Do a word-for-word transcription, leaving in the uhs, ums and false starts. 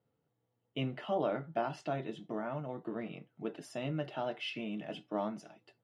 In color, bastite is brown or green, with the same metallic sheen as bronzite.